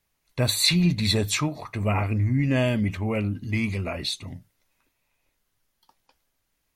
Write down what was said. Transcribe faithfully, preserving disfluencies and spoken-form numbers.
Das Ziel dieser Zucht waren Hühner mit hoher Legeleistung.